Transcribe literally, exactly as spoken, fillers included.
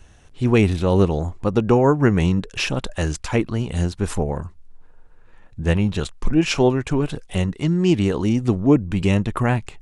He waited a little, but the door remained shut as tightly as before. Then he just put his shoulder to it, and immediately the wood began to crack.